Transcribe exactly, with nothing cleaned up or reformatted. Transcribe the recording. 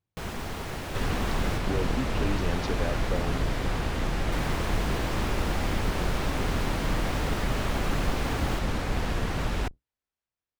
Will you please answer that phone?